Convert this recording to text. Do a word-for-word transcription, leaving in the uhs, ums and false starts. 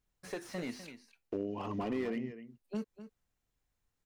ser sinistro. Porra, maneiro, hein?